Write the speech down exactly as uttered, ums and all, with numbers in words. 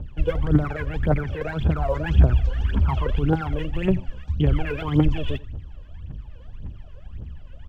por la red de carreteras aragonesas. Afortunadamente, y al menos de momento se